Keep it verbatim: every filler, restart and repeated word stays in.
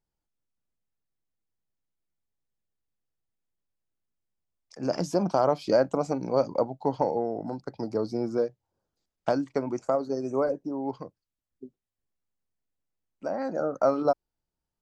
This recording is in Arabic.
لا ازاي ما تعرفش؟ يعني انت مثلا و- ابوك و- ومامتك متجوزين ازاي؟ هل كانوا بيدفعوا زي دلوقتي و... لا يعني انا أنا لا.